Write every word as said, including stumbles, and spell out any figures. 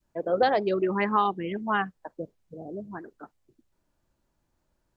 Theo tớ rất là nhiều điều hay ho về nước hoa, đặc biệt là nước hoa đậu phộng.